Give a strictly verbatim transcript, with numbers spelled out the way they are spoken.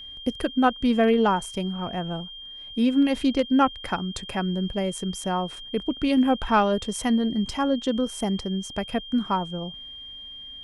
It could not be very lasting, however. Even if he did not come to Camden Place himself, it would be in her power to send an intelligible sentence by Captain Harville.